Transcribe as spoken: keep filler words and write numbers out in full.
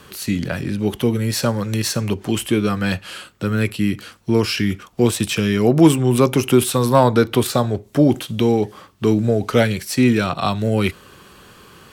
cilja i zbog toga nisam, nisam dopustio da me, da me neki loši osjećaji obuzmu, zato što sam znao da je to samo put do, do mog krajnjeg cilja, a moj